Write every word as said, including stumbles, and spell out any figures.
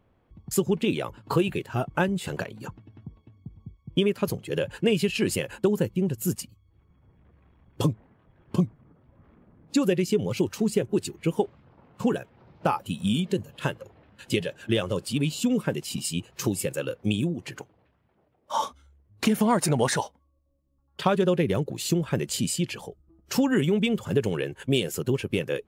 似乎这样可以给他安全感一样。因为他总觉得那些视线都在盯着自己。砰砰！就在这些魔兽出现不久之后，突然大地一阵的颤抖，接着两道极为凶悍的气息出现在了迷雾之中。啊，巅峰二境的魔兽！察觉到这两股凶悍的气息之后，初日佣兵团的众人面色都是变得